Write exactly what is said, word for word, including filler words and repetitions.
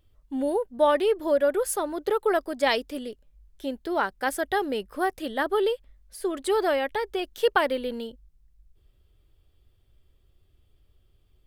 ମୁଁ ବଡ଼ି ଭୋରରୁ ସମୁଦ୍ରକୂଳକୁ ଯାଇଥିଲି, କିନ୍ତୁ ଆକାଶଟା ମେଘୁଆ ଥିଲା ବୋଲି ସୂର୍ଯ୍ୟୋଦୟଟା ଦେଖିପାରିଲିନି ।